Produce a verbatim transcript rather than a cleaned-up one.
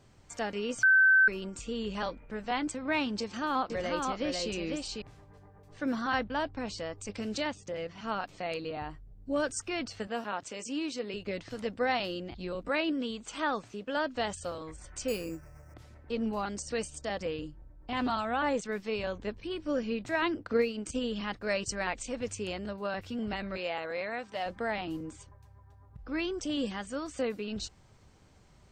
Studies green tea help prevent a range of heart-related heart issues, issues, from high blood pressure to congestive heart failure. What's good for the heart is usually good for the brain. Your brain needs healthy blood vessels, too. In one Swiss study, M R Is revealed that people who drank green tea had greater activity in the working memory area of their brains. Green tea has also been